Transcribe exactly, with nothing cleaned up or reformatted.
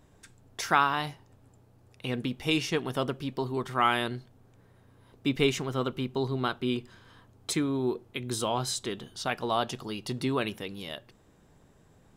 try and be patient with other people who are trying. Be patient with other people who might be too exhausted psychologically to do anything yet.